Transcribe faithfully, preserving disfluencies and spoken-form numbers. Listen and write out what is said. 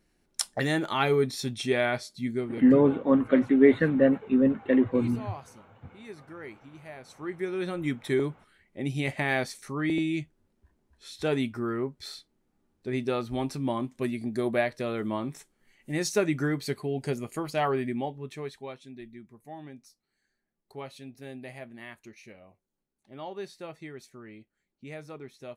And then I would suggest you go to Lows on cultivation than even California. He's awesome. He is great. He has free videos on YouTube, and he has free study groups that he does once a month, but you can go back the other month. And his study groups are cool because the first hour they do multiple choice questions, they do performance questions, and they have an after show. And all this stuff here is free. He has other stuff,